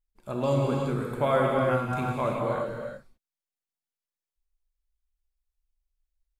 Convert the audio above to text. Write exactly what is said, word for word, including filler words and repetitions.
along with the required mounting hardware.